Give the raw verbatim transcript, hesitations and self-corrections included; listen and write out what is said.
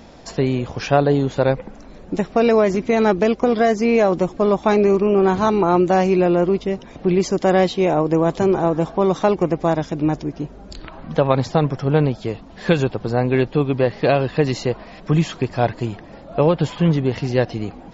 ستاسو خوشاله یو سره د خپل وظیفې نه بالکل راضي او د خپل خويندو ورونو نه هم امدا هیله لرو چې پولیسو تراشي او د وطن او د خپل خلکو لپاره خدمت وکړي. د افغانستان په ټولنه کې ښځو ته په ځانګړي توګه بیا هغه ښځې چې پولیسو کې کار کوي هغه ته ستونزې به خې زیاتې دي.